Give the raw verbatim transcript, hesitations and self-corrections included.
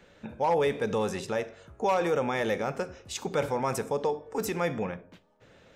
Huawei P douăzeci Lite cu o aliură mai elegantă și cu performanțe foto puțin mai bune.